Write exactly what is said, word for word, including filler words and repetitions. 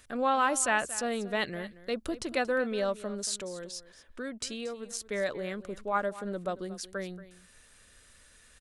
And while I sat studying Ventnor, they put together a meal from the stores, brewed tea over the spirit lamp with water from the bubbling spring.